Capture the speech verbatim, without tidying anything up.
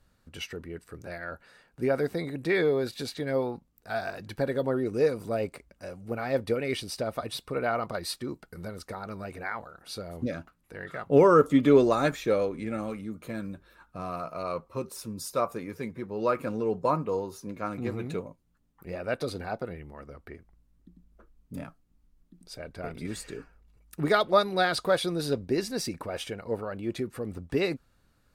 distribute from there. The other thing you could do is just, you know, uh, depending on where you live, like uh, when I have donation stuff, I just put it out on my stoop and then it's gone in like an hour. So yeah, there you go. Or if you do a live show, you know, you can uh, uh, put some stuff that you think people like in little bundles and kind of give mm-hmm. it to them. Yeah, that doesn't happen anymore though, Pete. Yeah. Sad times. It used to. We got one last question. This is a businessy question over on YouTube from The Big.